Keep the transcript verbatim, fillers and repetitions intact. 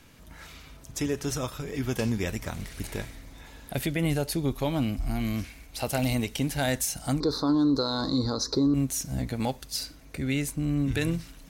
Erzähl etwas auch über deinen Werdegang, bitte. Wie bin ich dazu gekommen? Es hat eigentlich in der Kindheit angefangen, da ich als Kind gemobbt gewesen bin.